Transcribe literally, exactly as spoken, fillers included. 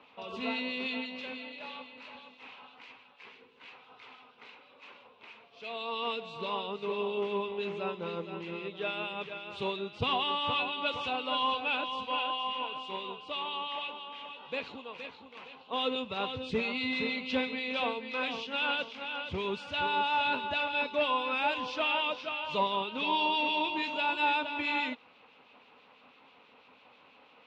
شاد زانو میزنم میگم سلطان به سلامت با سلطان بخونم آن وقتی که میام مشهد تو صحدم گوهر شاد زانو میزنم میگم